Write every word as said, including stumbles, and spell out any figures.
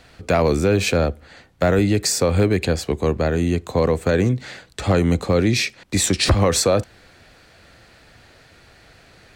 دوازده شب برای یک صاحب کسب و کار، برای یک کارآفرین تایم کاریش بیست و چهار ساعت.